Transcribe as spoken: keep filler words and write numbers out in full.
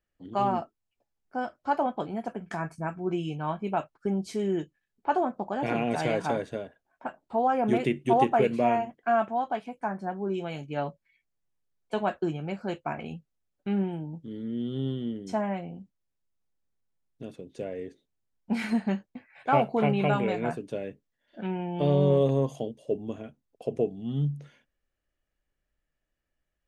อืก็มก็ภาคตะวันตกนี่น่าจะเป็นกาญจนบุรีเนาะที่แบบขึ้นชื่อภาคตะวันตกก็น่าอ่าสนใจใช่ค่ะใช่ใช่เพราะเพราะว่ายังไม่อยู่ติดอยู่ติเพราะว่าไปแค่ดเพื่อนบ้านอ่าเพราะว่าไปแค่กาญจนบุรีมาอย่างเดียวจังหวัดอื่นยังไม่เคยไปอืมอืใช่ มน่าสนใจ แล้วของคุณภาคภาคมีภาคเหนืบ้างไหมคะอน่าสนใจอืเอ่อมของผมอะฮะของผม